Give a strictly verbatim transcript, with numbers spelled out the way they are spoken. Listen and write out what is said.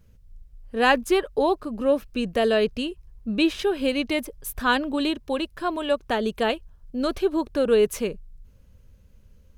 রাজ্যের okay Grove বিদ্যালয়টি বিশ্ব হেরিটেজ স্থানগুলির পরীক্ষামূলক তালিকায় নথিভুক্ত রয়েছে।